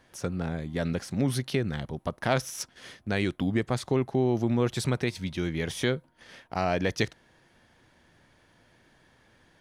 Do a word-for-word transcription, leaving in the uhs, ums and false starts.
на Яндекс.Музыке, на Apple Podcasts, на Ютубе, поскольку вы можете смотреть видеоверсию. А для тех,